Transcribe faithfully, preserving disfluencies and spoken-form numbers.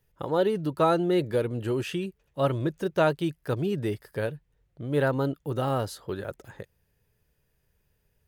हमारी दुकान में गर्मजोशी और मित्रता की कमी देखकर मेरा मन उदास हो जाता है।